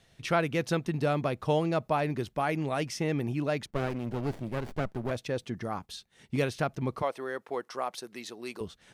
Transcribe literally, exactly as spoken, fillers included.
You try to get something done by calling up Biden because Biden likes him and he likes Biden. And go, listen, you got to stop the Westchester drops. You got to stop the MacArthur Airport drops of these illegals.